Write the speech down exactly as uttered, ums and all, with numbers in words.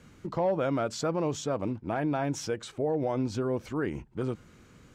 Call them at seven oh seven, nine nine six, four one oh three. Visit